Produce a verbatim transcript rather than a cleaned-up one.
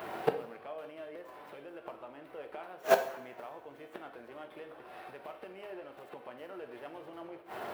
Supermercado Avenida diez, soy del departamento de cajas. Mi trabajo consiste en atención al cliente. De parte mía y de nuestros compañeros les deseamos una muy